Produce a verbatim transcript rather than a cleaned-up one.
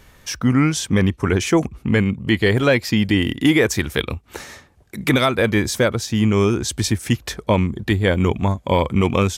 skyldes manipulation, men vi kan heller ikke sige, at det ikke er tilfældet. Generelt er det svært at sige noget specifikt om det her nummer og nummerets